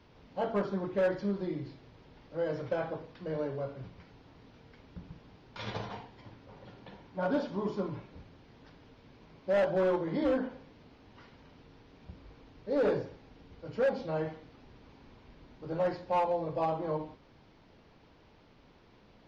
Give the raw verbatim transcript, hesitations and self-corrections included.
I personally would carry two of these as a backup melee weapon. Now this gruesome bad boy over here is a trench knife with a nice pommel in the bottom, you know,